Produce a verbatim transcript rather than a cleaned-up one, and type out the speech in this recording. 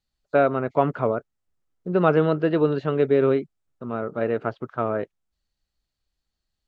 একটা মানে কম খাবার। কিন্তু মাঝে মধ্যে যে বন্ধুদের সঙ্গে বের হই, তোমার বাইরে ফাস্টফুড খাওয়া হয়।